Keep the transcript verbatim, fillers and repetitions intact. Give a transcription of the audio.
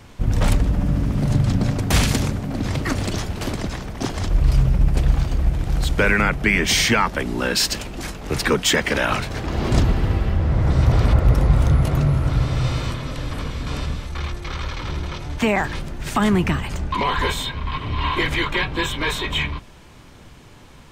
This better not be a shopping list. Let's go check it out. There. Finally got it. Marcus, if you get this message,